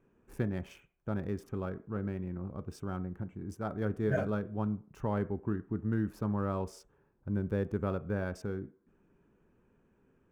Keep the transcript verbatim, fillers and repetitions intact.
Finnish than it is to like Romanian or other surrounding countries? Is that the idea yeah. that like one tribe or group would move somewhere else and then they'd develop there? So